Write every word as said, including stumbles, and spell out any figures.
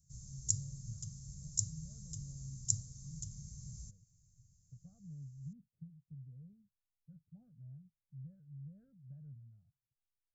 The problem is these kids today, they're smart, man. They're they're better than us.